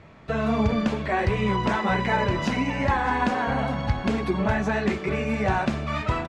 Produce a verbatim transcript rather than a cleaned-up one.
Um carinho pra marcar o dia, muito mais alegria.